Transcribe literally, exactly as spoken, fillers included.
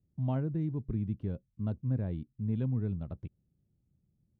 മഴദൈവ പ്രീതിക്ക് നഗ്നരായി നിലമുഴൽ നടത്തി.